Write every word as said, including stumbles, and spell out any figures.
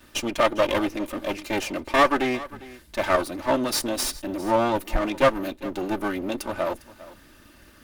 Should we talk about everything from education and poverty to housing homelessness and the role of county government in delivering mental health